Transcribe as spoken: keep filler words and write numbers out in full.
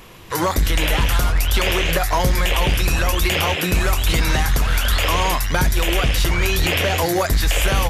Rocking that, you're with the omen, I'll be loading, I'll be locking that. Uh, about you watching me, you better watch yourself.